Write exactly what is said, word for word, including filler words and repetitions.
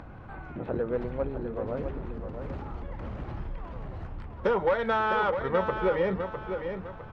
Sale Bellingham, sale Babay. ¡Qué buena! Primera partida bien, primera partida bien.